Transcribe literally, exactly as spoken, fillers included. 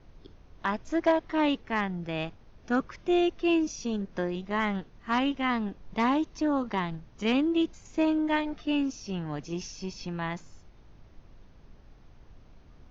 厚賀会館で、特定健診と胃がん、肺がん、大腸がん、前立腺がん検診を実施します。